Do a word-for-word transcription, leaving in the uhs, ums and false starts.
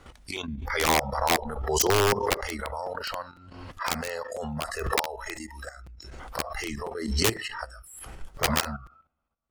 این پیامبران بزرگ و پیروانشان همه امت واحدی بودند و پیرو یک هدف و من